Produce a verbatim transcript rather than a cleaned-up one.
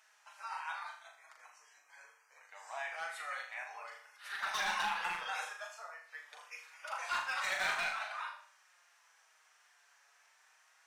Go right. That's all right. Handle it. That's all right, big boy.